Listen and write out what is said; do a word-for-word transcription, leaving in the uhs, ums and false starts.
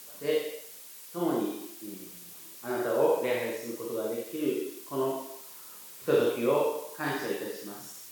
で共にあなたを礼拝することができるこのひとときを感謝いたします。